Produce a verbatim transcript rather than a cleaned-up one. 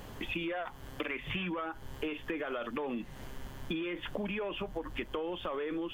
policía reciba este galardón. Y es curioso porque todos sabemos